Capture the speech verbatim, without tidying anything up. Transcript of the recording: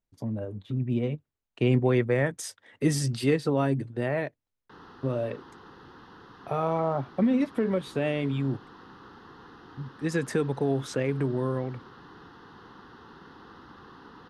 It's on the G B A, Game Boy Advance. It's just like that, but uh, I mean, it's pretty much saying you. It's a typical save the world.